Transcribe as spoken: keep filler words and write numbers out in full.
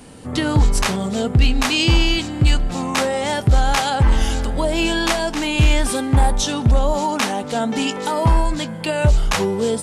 Do it's gonna be me and you forever. The way you love me is unnatural, like I'm the only girl who is